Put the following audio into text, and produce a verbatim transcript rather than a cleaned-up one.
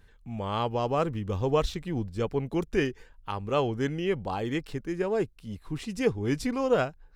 মা-বাবার বিবাহবার্ষিকী উদযাপন করতে আমরা ওদের নিয়ে বাইরে খেতে যাওয়ায় কি খুশি যে হয়েছিল ওরা!